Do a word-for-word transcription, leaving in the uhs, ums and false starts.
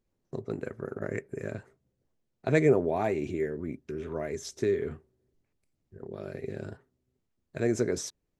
Something different, right? Yeah. I think in Hawaii here we there's rice too. In Hawaii, yeah. I think it's like a